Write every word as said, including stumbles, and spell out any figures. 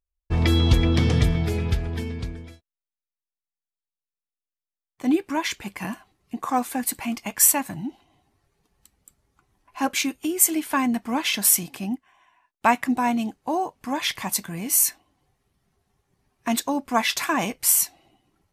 The new brush picker in Corel Photo Paint X seven helps you easily find the brush you're seeking by combining all brush categories and all brush types